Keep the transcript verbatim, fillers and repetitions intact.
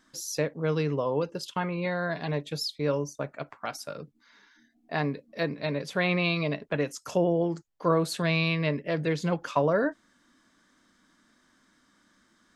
sit really low at this time of year, and it just feels like oppressive. And and and it's raining, and it, but it's cold, gross rain, and, and there's no color.